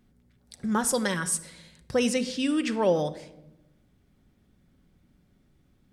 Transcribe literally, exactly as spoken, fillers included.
Muscle mass plays a huge role